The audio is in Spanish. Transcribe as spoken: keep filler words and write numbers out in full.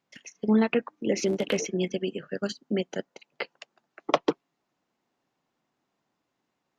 Según la recopilación de reseñas de videojuegos Metacritic.